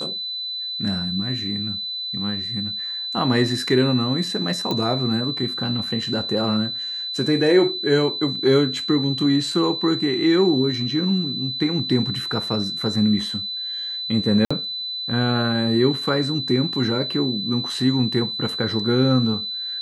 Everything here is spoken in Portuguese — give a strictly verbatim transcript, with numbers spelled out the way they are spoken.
Não, imagino, imagino. Ah, mas isso, querendo ou não, isso é mais saudável, né, do que ficar na frente da tela, né? Pra você tem ideia, eu, eu, eu, eu te pergunto isso porque eu, hoje em dia, eu não, não tenho um tempo de ficar faz- fazendo isso, entendeu? Ah, eu faz um tempo já que eu não consigo um tempo para ficar jogando,